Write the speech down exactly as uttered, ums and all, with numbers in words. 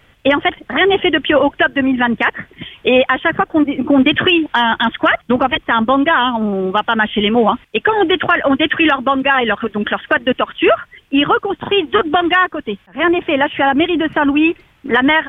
Et en fait, rien n'est fait depuis octobre deux mille vingt-quatre. Et à chaque fois qu'on, dé- qu'on détruit un, un squat, donc en fait c'est un banga, hein, on va pas mâcher les mots, hein. Et quand on détruit, on détruit leur banga et leur, donc leur squat de torture, ils reconstruisent d'autres bangas à côté. Rien n'est fait. Là, je suis à la mairie de Saint-Louis. La maire